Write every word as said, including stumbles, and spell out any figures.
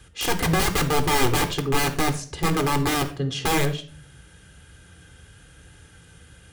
She could never be very wretched were thus tenderly loved and cherished.